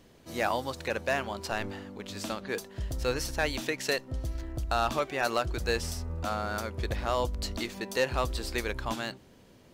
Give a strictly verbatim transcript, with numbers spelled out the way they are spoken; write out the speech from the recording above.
Yeah, almost got a ban one time, which is not good. So this is how you fix it. I uh, hope you had luck with this. I uh, hope it helped. If it did help, just leave it a comment.